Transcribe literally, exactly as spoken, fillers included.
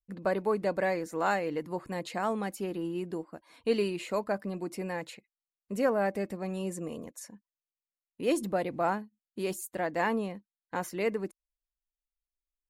борьбой добра и зла, или двух начал материи и духа, или еще как-нибудь иначе. Дело от этого не изменится. Есть борьба, есть страдания, а следовательно,